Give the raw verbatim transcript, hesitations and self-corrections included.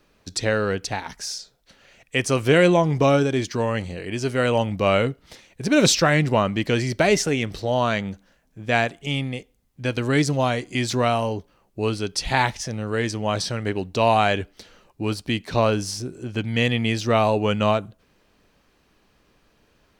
the terror attacks. It's a very long bow that he's drawing here. It is a very long bow. It's a bit of a strange one because he's basically implying that in that the reason why Israel was attacked and the reason why so many people died was because the men in Israel were not